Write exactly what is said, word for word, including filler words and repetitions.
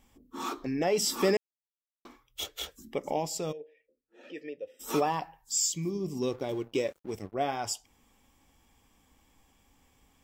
a nice finish, but also give me the flat, smooth look I would get with a rasp.